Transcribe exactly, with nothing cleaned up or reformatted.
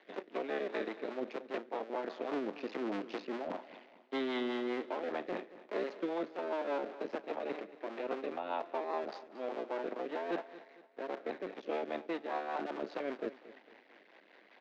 Yo le dediqué mucho tiempo a Warzone, muchísimo, muchísimo. Y obviamente estuvo ese tema de que cambiaron de mapas, nuevo Battle Royale. De repente, pues obviamente ya nada más se me empezó